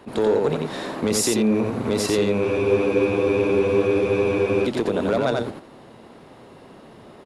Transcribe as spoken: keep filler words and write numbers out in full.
untuk ni mesin mesin kita pun nak beramal.